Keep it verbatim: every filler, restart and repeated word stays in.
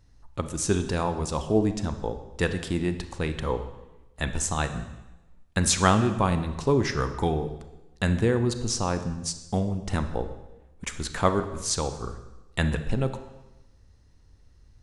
of the citadel was a holy temple dedicated to Cleito and Poseidon, and surrounded by an enclosure of gold. And there was Poseidon's own temple, which was covered with silver, and the pinnacle